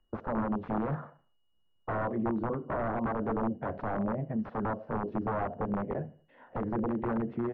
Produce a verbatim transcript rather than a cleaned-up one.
form होनी चाहिए और यूजर हमारा जो लिंक पहचान है इंस्टेड ऑफ चीजें ऐड करने के, एक्सेसिबिलिटी होनी चाहिए,